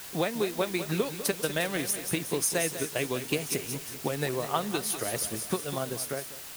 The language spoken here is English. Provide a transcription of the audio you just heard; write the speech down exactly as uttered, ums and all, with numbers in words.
When we, when we looked at the memories that people said that they were getting when they were under stress, we put them under stress,